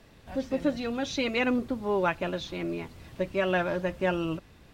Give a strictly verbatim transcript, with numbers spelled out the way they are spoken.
Depois fazia uma gêmea, era muito boa aquela gêmea, daquela, daquele